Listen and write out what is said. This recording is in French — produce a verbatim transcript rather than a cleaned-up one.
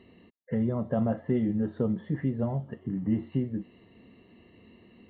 Ayant amassé une somme suffisante, il décide